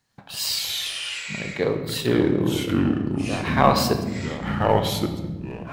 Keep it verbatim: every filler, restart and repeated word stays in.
I'm gonna go to the house. The house.